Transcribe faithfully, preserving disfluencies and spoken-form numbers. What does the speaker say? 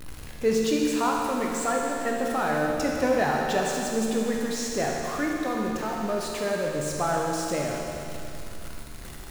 His cheeks hot from excitement and the fire, tiptoed out just as Mister Wicker's step creaked on the topmost tread of the spiral stair.